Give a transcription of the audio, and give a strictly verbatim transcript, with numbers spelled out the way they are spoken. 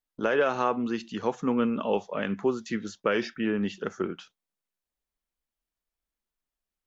Leider haben sich die Hoffnungen auf ein positives Beispiel nicht erfüllt.